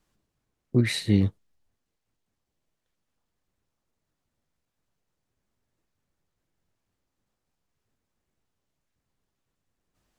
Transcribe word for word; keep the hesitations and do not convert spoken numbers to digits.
Uy, sí.